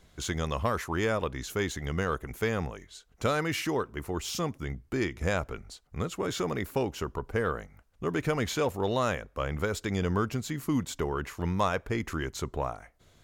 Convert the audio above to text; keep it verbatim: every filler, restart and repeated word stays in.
on the harsh realities facing American families. Time is short before something big happens, and that's why so many folks are preparing. They're becoming self-reliant by investing in emergency food storage from My Patriot Supply.